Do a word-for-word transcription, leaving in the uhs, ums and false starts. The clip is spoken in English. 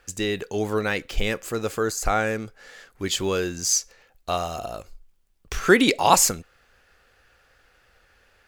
did overnight camp for the first time, which was uh, pretty awesome.